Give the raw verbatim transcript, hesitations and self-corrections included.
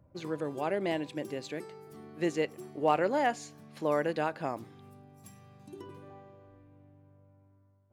River Water Management District, visit water less florida dot com.